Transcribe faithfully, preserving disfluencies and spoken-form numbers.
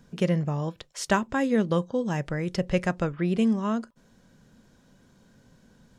get involved, stop by your local library to pick up a reading log